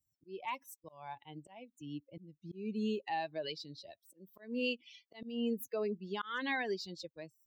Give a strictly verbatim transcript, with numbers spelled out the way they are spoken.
we explore and dive deep in the beauty of relationships. And for me, that means going beyond our relationship with